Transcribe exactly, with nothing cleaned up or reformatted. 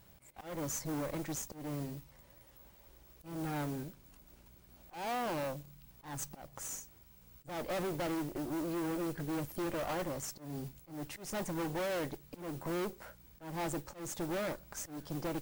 artists who were interested in, in um, all aspects. That everybody, you, you could be a theater artist in, in the true sense of a word, in a group that has a place to work. So you can dedicate